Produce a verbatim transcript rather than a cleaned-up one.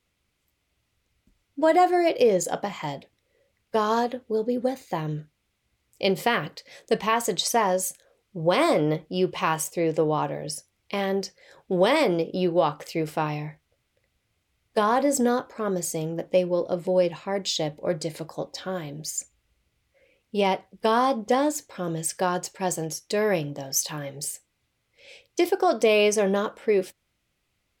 Whatever it is up ahead, God will be with them. In fact, the passage says, when you pass through the waters, and when you walk through fire. God is not promising that they will avoid hardship or difficult times. Yet God does promise God's presence during those times. Difficult days are not proof